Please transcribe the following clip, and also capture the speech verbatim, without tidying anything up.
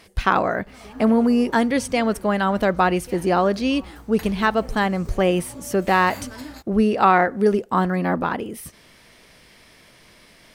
power. And when we understand what's going on with our body's physiology, we can have a plan in place so that we are really honoring our bodies.